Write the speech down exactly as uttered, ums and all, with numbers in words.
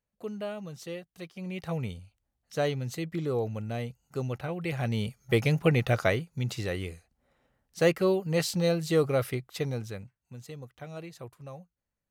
कुन्दआ मोनसे ट्रेकिंनि थावनि, जाय मोनसे बिलोआव मोन्नाय गोमोथाव देहानि बेगेंफोरनि थाखाय मिन्थिजायो, जायखौ नेशनेल जिअ'ग्राफिक चेनेलजों मोनसे मोख्थाङारि सावथुनाव